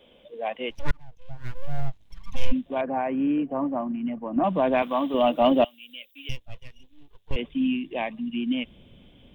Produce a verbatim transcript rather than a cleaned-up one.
ဆိုတာတဲ့ဘာသာရေးခေါင်းဆောင်နေနဲ့ပေါ့နော်ဘာသာပေါင်းစုံခေါင်းဆောင်နေနဲ့ပြီးတဲ့အခါကျလူမှုအဖွဲ့အစည်းကလူတွေနဲ့